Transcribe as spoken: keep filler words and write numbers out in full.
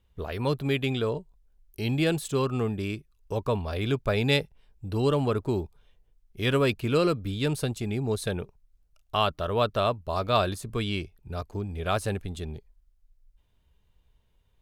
Plymouth మీటింగ్లో Indian store నుండి ఒక మైలు పైనే దూరం వరకు ఇరవై కిలోల బియ్యం సంచిని మోసాను, ఆ తర్వాత బాగా అలసిపోయి నాకు నిరాశనిపించింది.